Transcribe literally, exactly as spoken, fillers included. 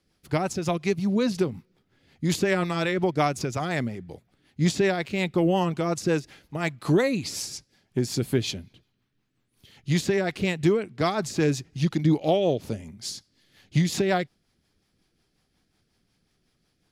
If God says, I'll give you wisdom. You say, I'm not able. God says, I am able. You say, I can't go on. God says, my grace is sufficient. You say, I can't do it. God says, you can do all things. You say, I